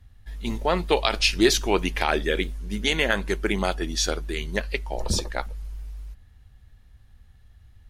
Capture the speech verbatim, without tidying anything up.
In quanto arcivescovo di Cagliari diviene anche primate di Sardegna e Corsica.